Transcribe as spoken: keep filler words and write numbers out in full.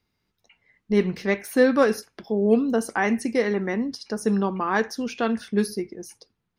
Neben Quecksilber ist Brom das einzige Element, das im Normalzustand flüssig ist.